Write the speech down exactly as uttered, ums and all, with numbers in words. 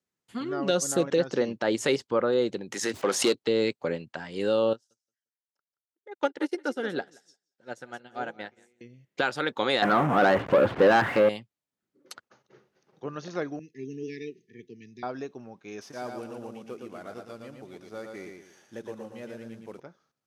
Una, dos, una tres, treinta y seis por día y treinta y seis por siete, cuarenta y dos. Con trescientos soles la, la semana. Ahora, mira. Claro, solo en comida, ¿no? Ahora es por hospedaje. ¿Conoces algún, algún lugar recomendable como que sea bueno, bonito y barato también? Porque tú sabes que la economía también importa.